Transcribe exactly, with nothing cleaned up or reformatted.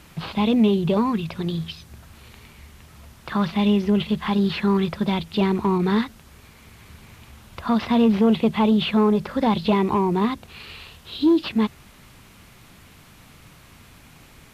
سر میدان تو نیست. تا سر زلف پریشان تو در جمع آمد، تا سر زلف پریشان تو در جمع آمد، هیچ